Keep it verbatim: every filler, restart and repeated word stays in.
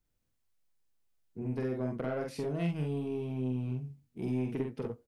de comprar acciones y, y cripto.